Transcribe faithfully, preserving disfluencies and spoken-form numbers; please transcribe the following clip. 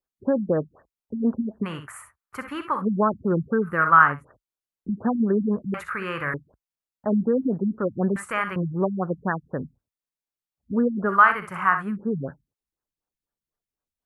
tidbits, and techniques to people who want to improve their lives, become leading-edge creators, and gain a deeper understanding of law of attraction. We are delighted to have you here.